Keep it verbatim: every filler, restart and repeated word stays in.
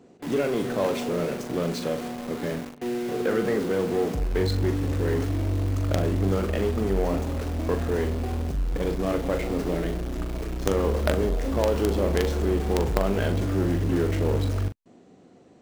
You don't need college to learn, to learn stuff, okay? Everything is available basically for free. Uh, you can learn anything you want for free. It is not a question of learning. So I think colleges are basically for fun and to prove you can do your chores.